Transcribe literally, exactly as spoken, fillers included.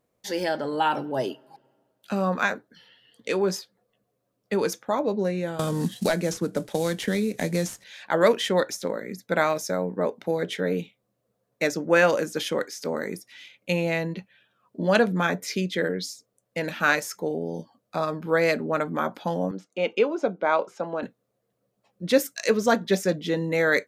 Actually held a lot of weight. Um, I, it was, it was probably, um, I guess with the poetry, I guess I wrote short stories, but I also wrote poetry as well as the short stories. And one of my teachers in high school um, read one of my poems, and it was about someone just, it was like just a generic